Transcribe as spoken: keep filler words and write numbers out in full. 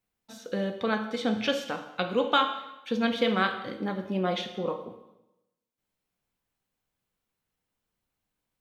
ponad tysiąc trzysta, a grupa, przyznam się, ma nawet nie ma jeszcze pół roku.